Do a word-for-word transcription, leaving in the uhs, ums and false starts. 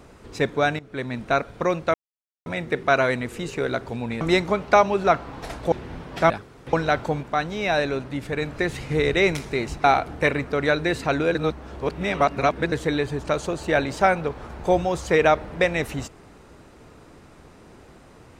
se puedan implementar prontamente para beneficio de la comunidad. También contamos la, con la compañía de los diferentes gerentes la territorial de salud de los miembros, se les está socializando cómo será beneficio